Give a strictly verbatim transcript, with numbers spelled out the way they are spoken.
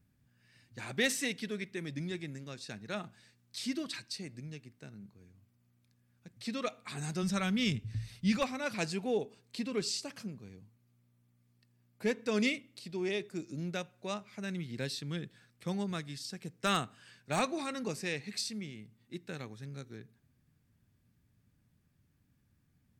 야베스의 기도이기 때문에 능력이 있는 것이 아니라 기도 자체에 능력이 있다는 거예요. 기도를 안 하던 사람이 이거 하나 가지고 기도를 시작한 거예요. 그랬더니 기도의 그 응답과 하나님의 일하심을 경험하기 시작했다라고 하는 것에 핵심이 있다라고 생각을